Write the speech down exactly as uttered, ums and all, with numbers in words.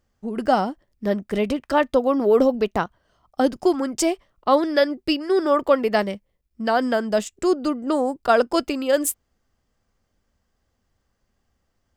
ಹುಡ್ಗ ನನ್ credit card ತಗೊಂಡ್ ಓಡ್ಹೋಗ್ಬಿಟ್ಟ. ಅದ್ಕೂ ಮುಂಚೆ ಅವ್ನ್ ನನ್ ಪಿನ್ನೂ ನೋಡ್ಕೊಂಡಿದಾನೆ. ನಾನ್ ನಂದಷ್ಟೂ ದುಡ್ನೂ ಕಳ್ಕೊತೀನಿ ಅನ್ಸ್